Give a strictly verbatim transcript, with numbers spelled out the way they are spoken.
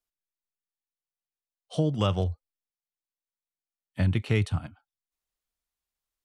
hold level, and decay time.